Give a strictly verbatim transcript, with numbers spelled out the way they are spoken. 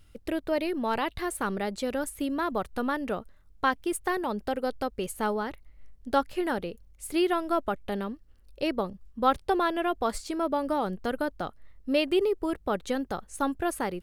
ନେତୃତ୍ୱରେ ମରାଠା ସାମ୍ରାଜ୍ୟର ସୀମା ବର୍ତ୍ତମାନର ପାକିସ୍ତାନ ଅନ୍ତର୍ଗତ ପେଶାୱାର, ଦକ୍ଷିଣରେ ଶ୍ରୀରଙ୍ଗପଟ୍ଟନମ ଏବଂ ବର୍ତ୍ତମାନର ପଶ୍ଚିମବଙ୍ଗ ଅନ୍ତର୍ଗତ ମେଦିନୀପୁର ପର୍ଯ୍ୟନ୍ତ ସମ୍ପ୍ରସାରିତ ।